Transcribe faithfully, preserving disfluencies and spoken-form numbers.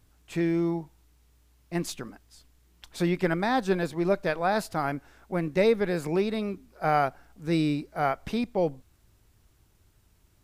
two instruments. So you can imagine, as we looked at last time, when David is leading uh, the uh, people